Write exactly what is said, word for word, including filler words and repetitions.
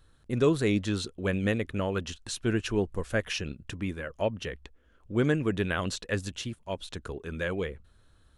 In those ages when men acknowledged spiritual perfection to be their object, women were denounced as the chief obstacle in their way.